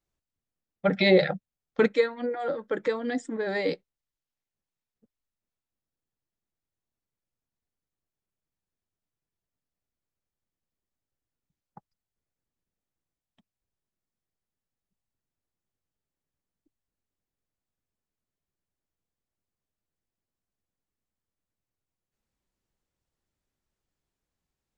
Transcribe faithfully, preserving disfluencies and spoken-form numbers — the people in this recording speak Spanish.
Porque, porque uno, porque uno es un bebé.